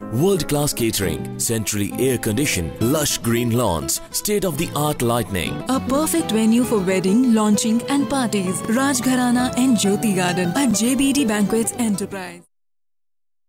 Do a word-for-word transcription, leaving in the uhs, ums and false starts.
World-class catering, centrally air-conditioned, lush green lawns, state-of-the-art lighting. A perfect venue for wedding, launching and parties. Rajgharana and Jyoti Garden at J B D Banquets Enterprise.